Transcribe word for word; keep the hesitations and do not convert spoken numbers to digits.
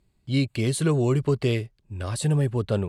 ఈ కేసులో ఓడిపోతే నాశనమైపోతాను.